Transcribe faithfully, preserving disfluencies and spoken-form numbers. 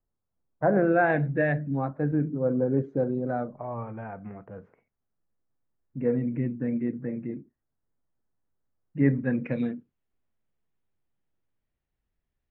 هل اللاعب ده معتزل ولا لسه بيلعب؟ اه لاعب معتزل. جميل جدا جدا جدا جدا كمان.